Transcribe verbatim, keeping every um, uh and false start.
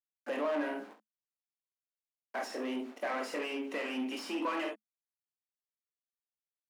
peruana, hace veinte, hace veinte, veinticinco años